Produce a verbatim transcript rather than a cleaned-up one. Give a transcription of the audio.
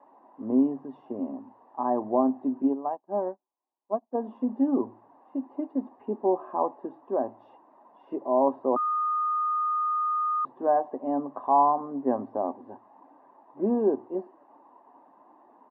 Missus Shin, I want to be like her. What does she do? She teaches people how to stretch. She also stress and calm themselves. Good. It's